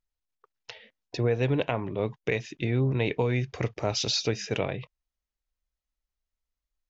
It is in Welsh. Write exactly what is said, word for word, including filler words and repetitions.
Dyw e ddim yn amlwg beth yw neu oedd pwrpas y strwythurau.